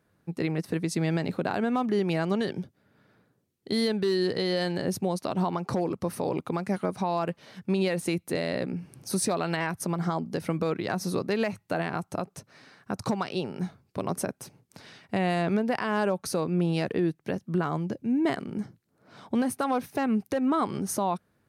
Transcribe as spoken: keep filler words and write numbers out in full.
inte rimligt för det finns ju mer människor där, men man blir mer anonym. I en by, i en småstad har man koll på folk och man kanske har mer sitt eh, sociala nät som man hade från början. Alltså så, det är lättare att, att, att komma in på något sätt. Eh, men det är också mer utbrett bland män. Och nästan var femte man sa